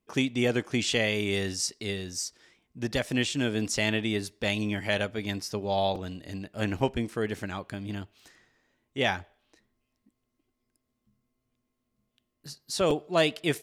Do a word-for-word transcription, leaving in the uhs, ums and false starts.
the other cliche is is the definition of insanity is banging your head up against the wall and, and, and hoping for a different outcome, you know? Yeah. So like if,